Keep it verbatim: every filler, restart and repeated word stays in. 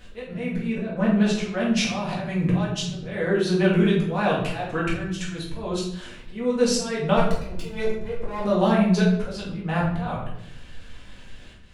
It may be that when Mister Renshaw, having dodged the bears and eluded the wildcat, returns to his post, he will decide not to continue the paper on the lines at presently mapped out.